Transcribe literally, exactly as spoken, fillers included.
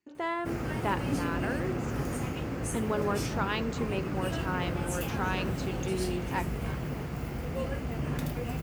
them that matters. And when we're trying to make more time, and we're trying to do these activities